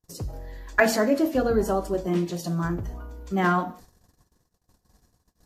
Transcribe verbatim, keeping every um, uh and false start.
I started to feel the results within just a month. Now,